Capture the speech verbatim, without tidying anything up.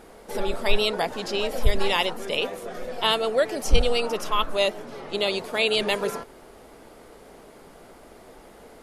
Some Ukrainian refugees here in the United States, um, and we're continuing to talk with, you know, Ukrainian members